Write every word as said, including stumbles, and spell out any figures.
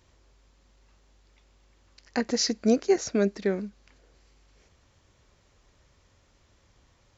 а ты шутник я смотрю